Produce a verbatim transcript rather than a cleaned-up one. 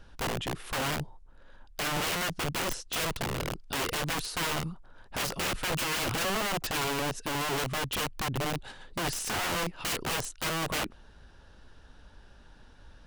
and you fall. And one of the best gentlemen I ever saw has offered you a hundred times, and you have rejected him, you silly, heartless, ungrateful.